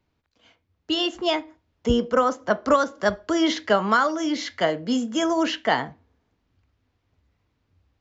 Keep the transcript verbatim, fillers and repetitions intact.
Песня «Ты просто-просто пышка, малышка, безделушка».